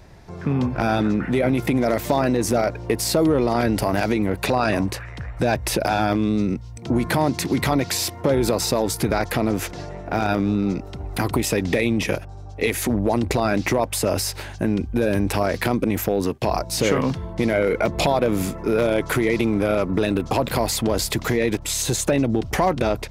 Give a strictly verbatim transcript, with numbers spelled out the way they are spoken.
Mm. Um, the only thing that I find is that it's so reliant on having a client that um, we can't we can't expose ourselves to that kind of um, how can we say danger if one client drops us and the entire company falls apart. So, sure. you know, a part of uh, creating the Blended podcast was to create a sustainable product